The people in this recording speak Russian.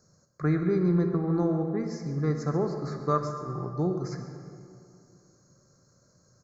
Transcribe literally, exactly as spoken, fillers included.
Проявлением этого нового кризиса является рост государственного долга с